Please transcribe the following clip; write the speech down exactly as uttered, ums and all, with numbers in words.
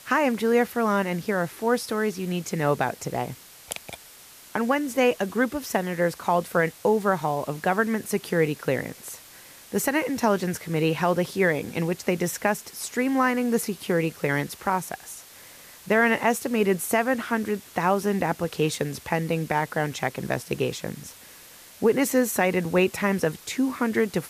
Hi, I'm Julia Furlan, and here are four stories you need to know about today. On Wednesday, a group of senators called for an overhaul of government security clearance. The Senate Intelligence Committee held a hearing in which they discussed streamlining the security clearance process. There are an estimated seven hundred thousand applications pending background check investigations. Witnesses cited wait times of two hundred to